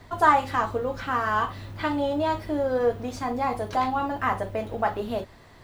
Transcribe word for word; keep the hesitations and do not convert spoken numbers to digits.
เข้าใจค่ะคุณลูกค้าทางนี้เนี่ยคือดิฉันอยากจะแจ้งว่ามันอาจจะเป็นอุบัติเหตุ